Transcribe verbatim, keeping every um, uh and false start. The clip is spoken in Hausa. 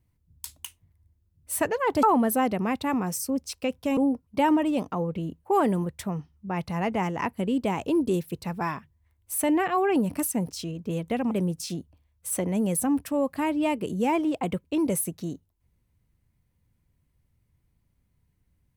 Sadara ta ba wa maza da mata masu cikakken damar yin aure kowane mutum ba tare da la'akari da inda ya fita ba, sannan auren ya kasance da yardar da miji, sannan ya zamto kariya ga iyali a duk inda suke.